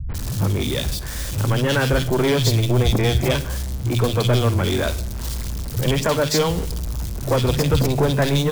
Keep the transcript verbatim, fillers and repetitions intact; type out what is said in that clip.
familias. La mañana ha transcurrido sin ninguna incidencia y con total normalidad. En esta ocasión, cuatrocientos cincuenta niños